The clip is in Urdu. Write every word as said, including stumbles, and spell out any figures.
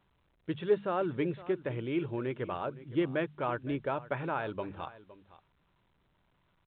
پچھلے سال ونگز کے تحلیل ہونے کے بعد یہ میک کارٹنی کا پہلا البم تھا۔